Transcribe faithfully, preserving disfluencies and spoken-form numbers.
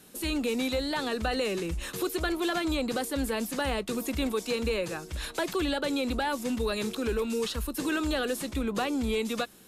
Singenile langa libalele futhi bantu labanyenti basemzansi bayati ukuthi imvoti yendeka. Baculi labanyenti bayavumbuka ngemculo lomusha futhi kulomnyaka losetulu banyenti